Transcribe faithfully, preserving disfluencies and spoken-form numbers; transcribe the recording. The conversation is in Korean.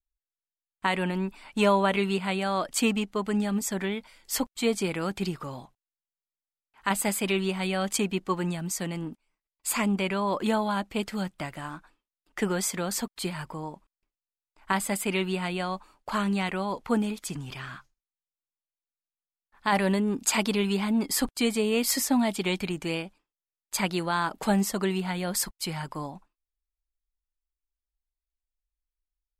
아론은 여호와를 위하여 제비 뽑은 염소를 속죄제로 드리고 아사셀을 위하여 제비 뽑은 염소는 산대로 여호와 앞에 두었다가 그곳으로 속죄하고 아사셀을 위하여 광야로 보낼지니라. 아론은 자기를 위한 속죄제의 수송아지를 드리되 자기와 권속을 위하여 속죄하고